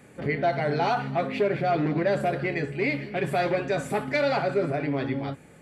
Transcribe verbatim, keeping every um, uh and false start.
फेटा काढला, अक्षरशः लुगड्यासारखी नेसली आणि साहेबांच्या सत्काराला हजर झाली माझी माता.